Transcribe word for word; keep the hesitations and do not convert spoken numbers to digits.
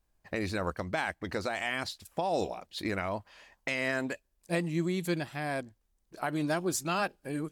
And he's never come back because I asked follow-ups, you know, and... And you even had, I mean, that was not,